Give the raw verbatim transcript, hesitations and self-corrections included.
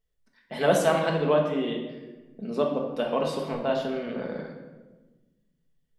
احنا بس اهم حاجه دلوقتي نظبط حوار السخنه ده عشان